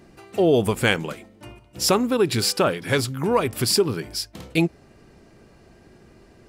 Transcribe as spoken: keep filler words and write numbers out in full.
All the family. Sun Village Estate has great facilities, including